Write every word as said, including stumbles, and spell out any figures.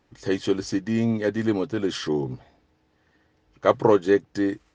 tlhahiso leseding ya dilemo tse leshome ka projeke